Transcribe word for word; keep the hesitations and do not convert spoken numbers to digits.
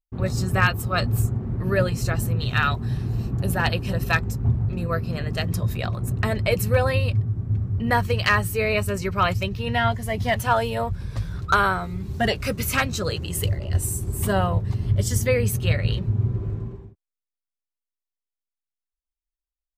which is that's what's really stressing me out, is that it could affect me working in the dental field. And it's really nothing as serious as you're probably thinking now, because I can't tell you, um, but it could potentially be serious. So it's just very scary.